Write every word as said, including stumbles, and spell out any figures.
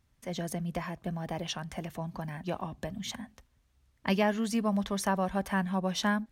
اجازه می دهد به مادرشان تلفن کنند یا آب بنوشند. اگر روزی با موتورسوارها تنها باشم،